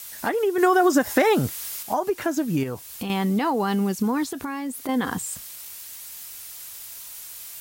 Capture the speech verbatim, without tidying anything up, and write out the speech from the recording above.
I didn't even know that was a thing. All because of you. And no one was more surprised than us.